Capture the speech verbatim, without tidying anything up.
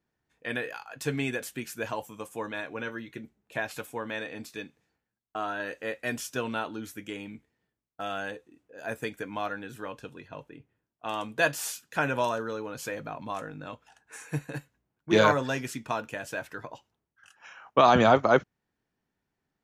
And it, to me, that speaks to the health of the format. Whenever you can cast a four mana instant uh, and still not lose the game, uh, I think that Modern is relatively healthy. Um, that's kind of all I really want to say about Modern, though. we yeah. are a legacy podcast, after all. Well, I mean, I've, I've